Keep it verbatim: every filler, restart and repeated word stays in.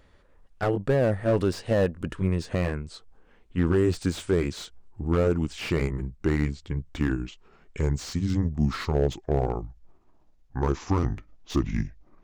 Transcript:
Albert held his head between his hands. He raised his face, red with shame and bathed in tears, and seizing Beauchamp's arm, "My friend," said he,